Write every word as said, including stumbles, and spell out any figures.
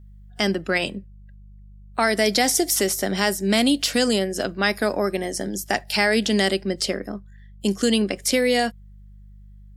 and the brain. Our digestive system has many trillions of microorganisms that carry genetic material, including bacteria,